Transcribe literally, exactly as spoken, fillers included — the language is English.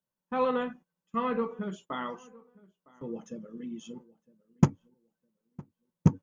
Helena tied up her spouse for whatever reason.